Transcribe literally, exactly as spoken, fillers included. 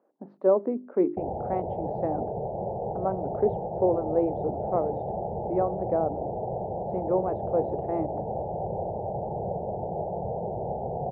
A stealthy, creeping, cranching sound among the crisp fallen leaves of the forest beyond the garden seemed almost close at hand.